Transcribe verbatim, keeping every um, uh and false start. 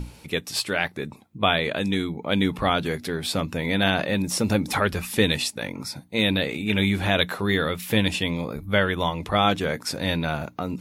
get distracted by a new a new project or something, and uh, and sometimes it's hard to finish things. And uh, you know, you've had a career of finishing very long projects, and uh, un-